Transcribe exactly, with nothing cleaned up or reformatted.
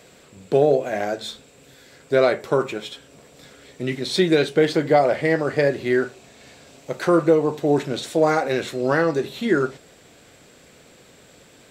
bull adze that I purchased. And you can see that it's basically got a hammerhead here, a curved over portion that's flat, and it's rounded here.